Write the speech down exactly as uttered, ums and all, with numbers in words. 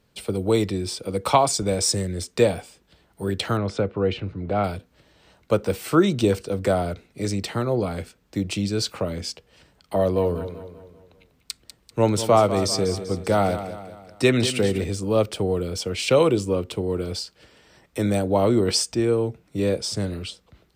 For the wages or the cost of that sin is death or eternal separation from God. But the free gift of God is eternal life through Jesus Christ, our Lord. Romans five eight says, but God demonstrated his love toward us, or showed his love toward us, in that while we were still yet sinners,